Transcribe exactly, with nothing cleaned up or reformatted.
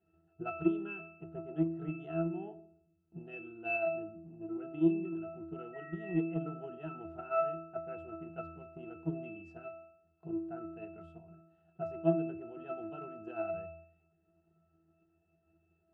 La prima è perché noi crediamo nel, nel, nel well-being, nella cultura del well-being, e lo vogliamo fare attraverso un'attività sportiva condivisa con tante persone. La seconda è perché vogliamo valorizzare